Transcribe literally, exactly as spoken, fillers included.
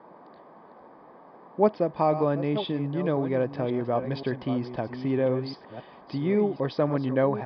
What's up, Hogla Nation? You know we gotta tell you about Mister T's Tuxedos. Do you or someone you know